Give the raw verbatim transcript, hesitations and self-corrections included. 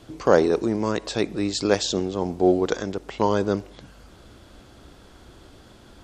Pray that we might take these lessons on board and apply them